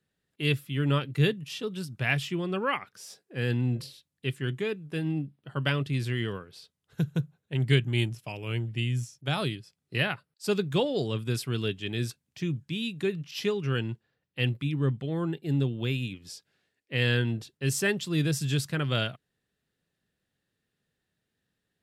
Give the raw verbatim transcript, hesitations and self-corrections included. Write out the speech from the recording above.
If you're not good, she'll just bash you on the rocks. And if you're good, then her bounties are yours. And good means following these values. Yeah. So the goal of this religion is to be good children and be reborn in the waves. And essentially, this is just kind of a